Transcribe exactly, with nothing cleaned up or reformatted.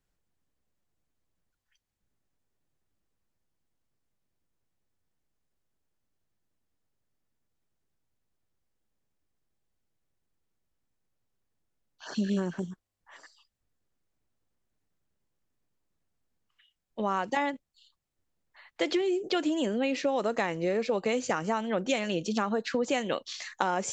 哇，但是但就就听你这么一说，我都感觉就是我可以想象那种电影里经常会出现那种，呃，